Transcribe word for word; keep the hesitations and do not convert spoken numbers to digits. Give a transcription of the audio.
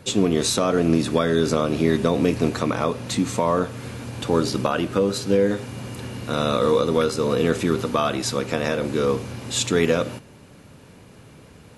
When you're soldering these wires on here, don't make them come out too far towards the body post there, uh, or otherwise they'll interfere with the body. So I kind of had them go straight up.